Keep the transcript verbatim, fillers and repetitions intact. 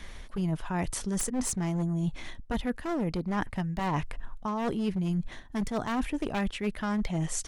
Queen of Hearts listened smilingly, but her color did not come back all evening until after the archery contest.